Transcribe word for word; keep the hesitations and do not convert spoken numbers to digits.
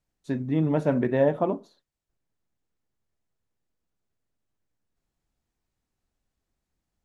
الدين مثلا بتاعي خلاص.